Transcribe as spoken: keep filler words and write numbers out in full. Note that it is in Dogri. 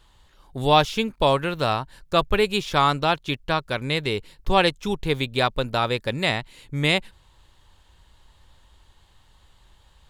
वाशिंग पौडर दा कपड़े गी शानदार चिट्टा करने दे थुआढ़े झूठे विज्ञापन दाह्‌वें कन्नै में